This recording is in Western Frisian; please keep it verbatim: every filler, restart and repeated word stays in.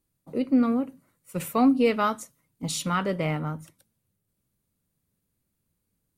útinoar, ferfonk hjir wat en smoarde dêr wat.